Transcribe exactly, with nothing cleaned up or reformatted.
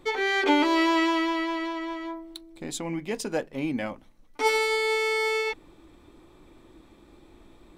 Okay, so when we get to that A note,